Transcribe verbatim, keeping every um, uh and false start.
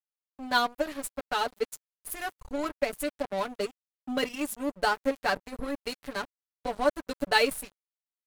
ਨਾਮਵਰ ਹਸਪਤਾਲ ਵਿੱਚ ਸਿਰਫ਼ ਹੋਰ ਪੈਸੇ ਕਮਾਉਣ ਲਈ ਮਰੀਜ਼ ਨੂੰ ਦਾਖ਼ਲ ਕਰਦੇ ਹੋਏ ਦੇਖਣਾ ਬਹੁਤ ਦੁਖਦਾਈ ਸੀ।